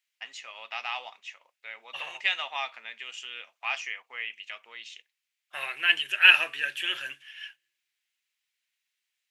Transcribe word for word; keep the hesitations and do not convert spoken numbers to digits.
篮球，打打网球。对，我冬天的话，可能就是滑雪会比较多一些。哦，那你的爱好比较均衡。